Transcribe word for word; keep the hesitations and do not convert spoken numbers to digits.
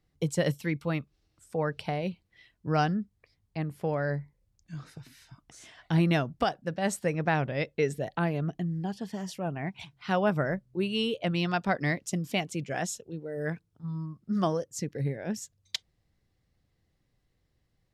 it's a three point four K run. And for... Oh, for fuck's sake. I know. But the best thing about it is that I am not a fast runner. However, we, and me and my partner, it's in fancy dress. We were um, mullet superheroes.